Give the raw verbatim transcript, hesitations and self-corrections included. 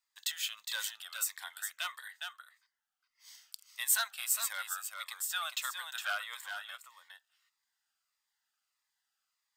The tuition doesn't give us a concrete number. number. In some cases, some however, cases, however, we can still we interpret can still the value, of, the value of the limit